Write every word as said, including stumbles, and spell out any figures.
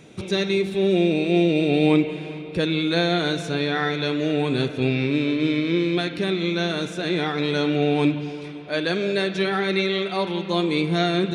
يختلفون كلا سيعلمون ثم كلا سيعلمون ألم نجعل الأرض مهادا